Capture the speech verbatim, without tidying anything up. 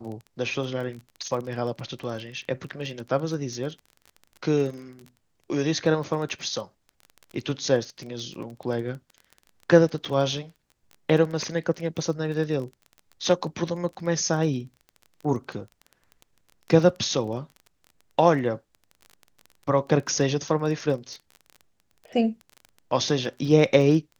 das pessoas olharem de forma errada para as tatuagens é porque, imagina, estavas a dizer que hum, eu disse que era uma forma de expressão. E tu disseste, tinhas um colega, cada tatuagem era uma cena que ele tinha passado na vida dele. Só que o problema começa aí. Porque cada pessoa olha para o que quer que seja de forma diferente. Sim. Ou seja, e é, é aí